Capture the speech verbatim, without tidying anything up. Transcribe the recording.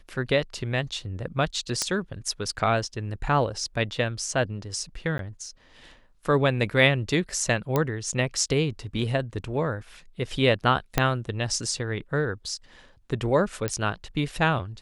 forget to mention that much disturbance was caused in the palace by Jem's sudden disappearance, for when the Grand Duke sent orders next day to behead the dwarf, if he had not found the necessary herbs, the dwarf was not to be found,